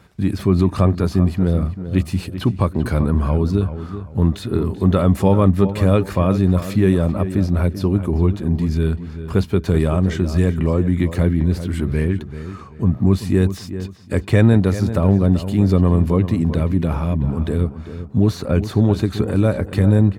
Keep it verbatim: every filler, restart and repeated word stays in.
Sie ist wohl so krank, dass sie nicht mehr richtig zupacken kann im Hause. Und äh, unter einem Vorwand wird Kerl quasi nach vier Jahren Abwesenheit zurückgeholt in diese presbyterianische, sehr gläubige, calvinistische Welt und muss jetzt erkennen, dass es darum gar nicht ging, sondern man wollte ihn da wieder haben. Und er muss als Homosexueller erkennen,